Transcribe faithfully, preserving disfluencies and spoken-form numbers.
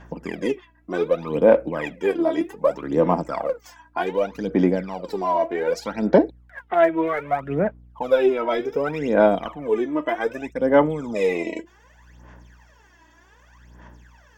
මුතුනි Melbourne නුවර වෛද්‍ය ලලිත් බදුරලිය මහතාව. ආයුබෝවන් කියලා පිළිගන්නවා ඔබතුමාව අපේ වැඩසටහනට. ආයුබෝවන් මදුව. හොඳයි වෛද්‍යතුමනි අපි මුලින්ම පැහැදිලි කරගමු මේ